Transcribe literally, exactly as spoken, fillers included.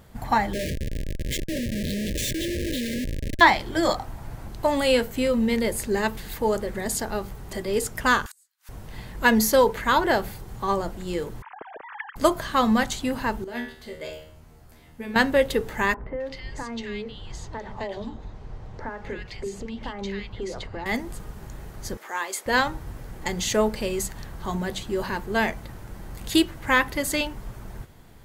快乐，祝你新年快乐。Only a few minutes left for the rest of today's class. I'm so proud of all of you. Look how much you have learned today. Remember to practice Chinese at home. Practice speaking Chinese to your friends. Surprise them and showcase how much you have learned. Keep practicing.